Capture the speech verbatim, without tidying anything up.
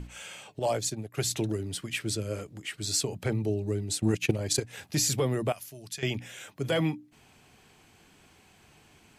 Lives in the Crystal Rooms, which was a which was a sort of pinball rooms. Rich and I. So this is when we were about fourteen. But then